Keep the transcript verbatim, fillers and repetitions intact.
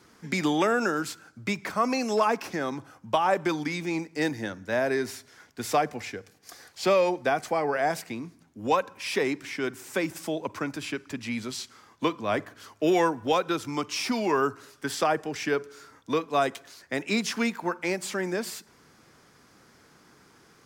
be learners, becoming like him by believing in him. That is discipleship. So that's why we're asking, what shape should faithful apprenticeship to Jesus look like? Or what does mature discipleship look like? And each week we're answering this